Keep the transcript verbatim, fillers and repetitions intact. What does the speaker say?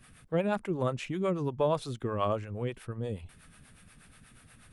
Right after lunch, you go to the boss's garage and wait for me.